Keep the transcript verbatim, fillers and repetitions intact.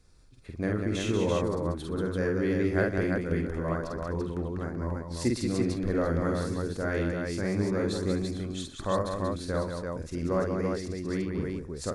You could never be sure afterwards whether they really had been being polite and plausible Blackmore, sitting on his pillow most of the day, saying all those things which part of himself that he likely agreed with.